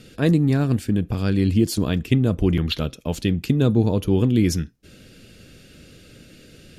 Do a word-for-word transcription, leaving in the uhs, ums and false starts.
einigen Jahren findet parallel hierzu ein Kinderpodium statt, auf dem Kinderbuchautoren lesen.